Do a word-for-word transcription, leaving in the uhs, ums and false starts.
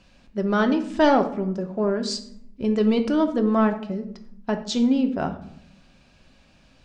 The money fell from the horse in the middle of the market at Geneva.